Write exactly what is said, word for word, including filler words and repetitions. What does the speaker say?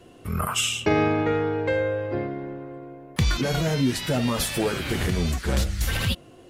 La radio está más fuerte que nunca.